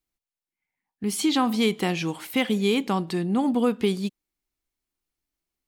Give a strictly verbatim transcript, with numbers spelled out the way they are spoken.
Le six janvier est un jour férié dans de nombreux pays.